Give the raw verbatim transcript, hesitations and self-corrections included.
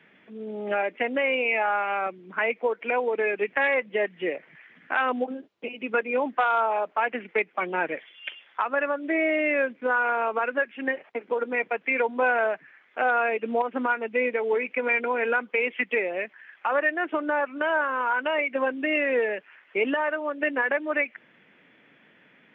சென்னை ஹைகோர்ட்ல ஒரு retired judge முன் நீதிபதியும் participate பண்ணாரு. அவர் வந்து வரதட்சணை கொடுமையை பத்தி ரொம்ப இது மோசமானது, இதை ஒழிக்க வேணும் எல்லாம் பேசிட்டு அவர் என்ன சொன்னாருன்னா, ஆனா இது வந்து எல்லாரும் வந்து நடைமுறை